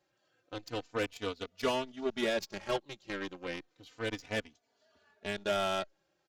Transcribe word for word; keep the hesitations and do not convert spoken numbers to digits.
until Fred shows up. Jong, you will be asked to help me carry the weight because Fred is heavy. And uh,